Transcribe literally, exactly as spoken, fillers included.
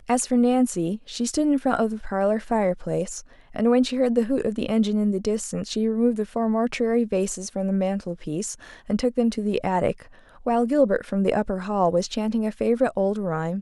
As for Nancy, she stood in front of the parlor fireplace, and when she heard the hoot of the engine in the distance, she removed the four mortuary vases from the mantelpiece and took them to the attic, while Gilbert from the upper hall was chanting a favorite old rhyme.